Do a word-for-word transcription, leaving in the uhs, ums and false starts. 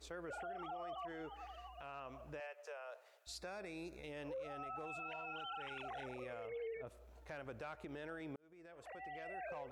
service, we're going to be going through um, that uh, study, and, and it goes along with a, a, uh, a kind of a documentary movie that was put together called